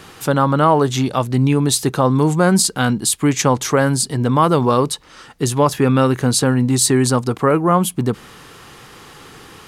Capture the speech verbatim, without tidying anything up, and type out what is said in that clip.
phenomenology of the new mystical movements and spiritual trends in the modern world is what we are mainly concerned in this series of the programs with the